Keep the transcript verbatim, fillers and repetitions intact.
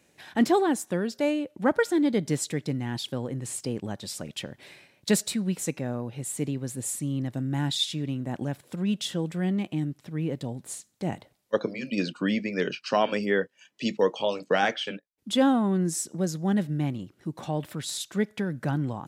Until last Thursday, represented a district in Nashville in the state legislature. Just two weeks ago, his city was the scene of a mass shooting that left three children and three adults dead. Our community is grieving. There's trauma here. People are calling for action. Jones was one of many who called for stricter gun law